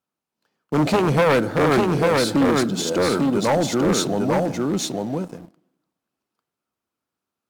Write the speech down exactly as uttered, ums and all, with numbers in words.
When King Herod heard King Herod he was disturbed, and all Jerusalem, and all Jerusalem with him.